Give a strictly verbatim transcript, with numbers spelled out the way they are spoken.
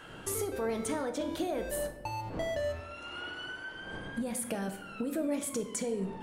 Super intelligent kids. Yes, Gov. We've arrested two.